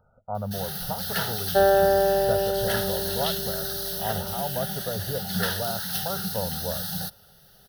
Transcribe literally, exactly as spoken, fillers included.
on a more profitable industry that depends a lot less on how much of a hit your last smartphone was.